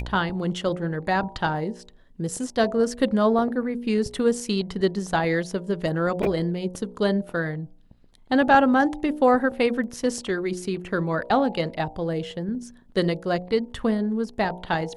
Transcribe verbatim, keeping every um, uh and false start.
time when children are baptized, Missus Douglas could no longer refuse to accede to the desires of the venerable inmates of Glenfern, and about a month before her favored sister received her more elegant appellations, the neglected twin was baptized